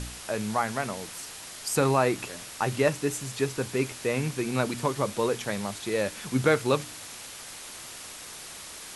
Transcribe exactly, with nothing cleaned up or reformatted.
and Ryan Reynolds. So, like, okay. I guess this is just a big thing that, you know, like we talked about Bullet Train last year. We both loved